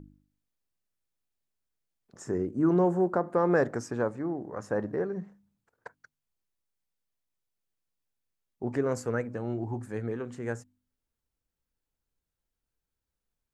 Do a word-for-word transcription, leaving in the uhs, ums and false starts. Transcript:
Sei. E o novo Capitão América, você já viu a série dele? O que lançou, né? Que tem um Hulk vermelho, eu não cheguei a assistir.